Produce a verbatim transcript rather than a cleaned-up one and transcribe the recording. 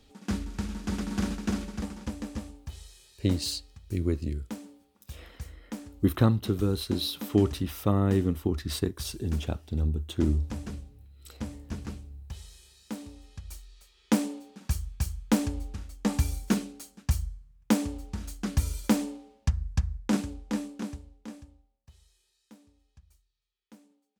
Peace be with you. We've come to verses forty-five and forty-six in chapter number two.